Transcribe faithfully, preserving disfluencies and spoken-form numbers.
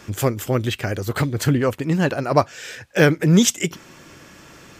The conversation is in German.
von Freundlichkeit. Also kommt natürlich auf den Inhalt an, aber ähm, nicht